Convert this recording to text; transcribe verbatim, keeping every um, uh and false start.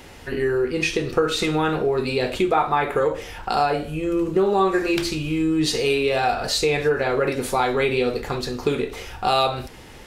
you're interested in purchasing one, or the uh, Cubot Micro, uh, you no longer need to use a, uh, a standard uh, ready-to-fly radio that comes included. Um,